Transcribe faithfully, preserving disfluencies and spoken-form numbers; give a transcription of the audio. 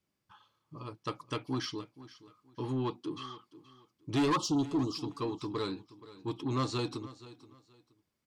Так, так вышло. Вот. Да я вообще не помню, чтобы кого-то брали. Вот у нас за это